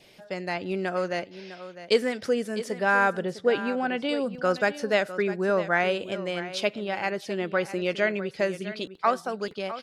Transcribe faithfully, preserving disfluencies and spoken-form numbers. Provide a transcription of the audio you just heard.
and that you know that isn't pleasing to God, but it's what you want to do. It goes back to that free will, right? And then checking your attitude, embracing your journey, because you can also look at